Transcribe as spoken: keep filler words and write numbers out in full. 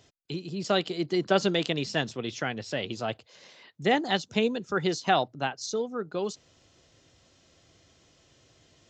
he, he's like, it, it doesn't make any sense what he's trying to say. He's like, then as payment for his help, that silver ghost